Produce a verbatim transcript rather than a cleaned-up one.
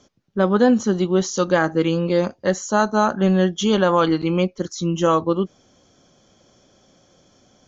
La potenza di questo catering è stata l'energia e la voglia di mettersi in gioco tut